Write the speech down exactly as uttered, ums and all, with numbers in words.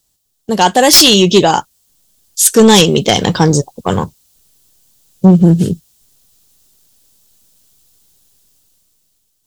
なんか新しい雪が少ないみたいな感じなのかな。うんうんうん。